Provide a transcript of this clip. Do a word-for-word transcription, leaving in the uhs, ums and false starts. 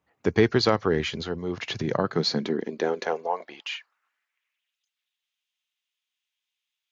The paper's operations were moved to the Arco Center in downtown Long Beach.